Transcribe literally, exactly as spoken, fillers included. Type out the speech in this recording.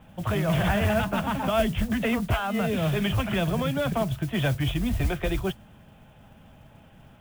Non, avec une but sur le panier. Mais je crois qu'il a vraiment une meuf, hein, parce que tu sais, j'ai appuyé chez lui, c'est une meuf qui a décroché.